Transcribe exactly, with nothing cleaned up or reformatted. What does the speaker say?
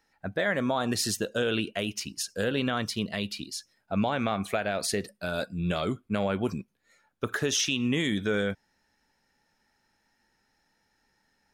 And bearing in mind, this is the early eighties, early nineteen eighties. And my mum flat out said, uh, no, no, I wouldn't. Because she knew the